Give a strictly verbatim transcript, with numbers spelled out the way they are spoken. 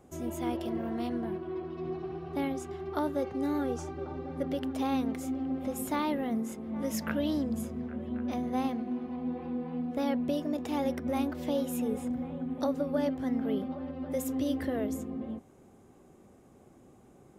Since I can remember. There's all that noise, the big tanks, the sirens, the screams, and them. Their big metallic blank faces, all the weaponry, the speakers.